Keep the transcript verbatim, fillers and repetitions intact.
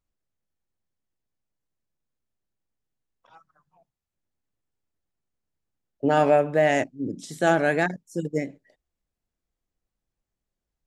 No, vabbè, ci sta un ragazzo che